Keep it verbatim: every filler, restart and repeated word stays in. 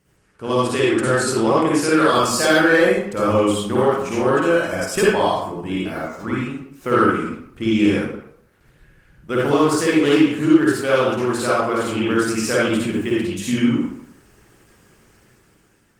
Columbus State returns to the Lumberton Center on Saturday to host North Georgia, as tip-off will be at three thirty p.m. The Columbus State Lady Cougars fell to Georgia Southwestern University seventy-two to fifty-two.